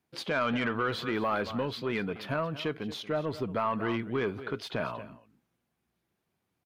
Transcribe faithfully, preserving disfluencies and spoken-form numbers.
Kutztown University lies mostly in the township and straddles the boundary with Kutztown.